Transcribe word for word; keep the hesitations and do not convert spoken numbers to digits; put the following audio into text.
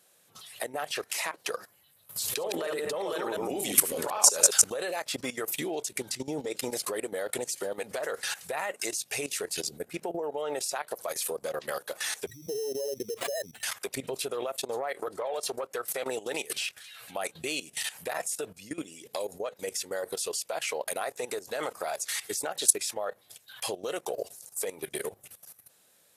and not your captor. Don't let it don't let it remove you from the process. Let it actually be your fuel to continue making this great American experiment better. That is patriotism. The people who are willing to sacrifice for a better America. The people who are willing to defend. The people to their left and the right, regardless of what their family lineage might be. That's the beauty of what makes America so special. And I think as Democrats, it's not just a smart political thing to do.